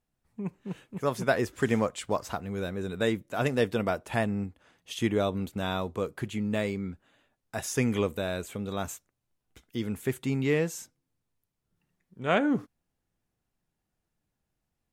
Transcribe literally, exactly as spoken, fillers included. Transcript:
Because obviously that is pretty much what's happening with them, isn't it? They, I think they've done about ten studio albums now, but could you name a single of theirs from the last even fifteen years? No.